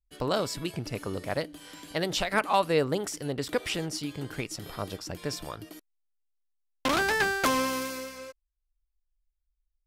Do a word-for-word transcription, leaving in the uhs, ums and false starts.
below so we can take a look at it. And then check out all the links in the description so you can create some projects like this one.